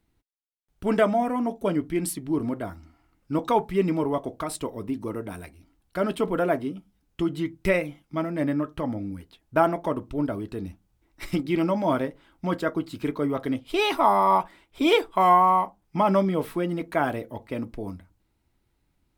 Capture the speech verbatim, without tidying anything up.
Punda moro nokwanyo pien sibuor modang'. Nokawo pieni morwako kasto odhi godo dalagi. Kanochopo dalagi, to ji te manonene notomo ng'wech, dhano kod punda wetene. Gino nomore mochako chikre koywak ni hiho, hiho. Ma nomiyo fweny ni kare ok en punda.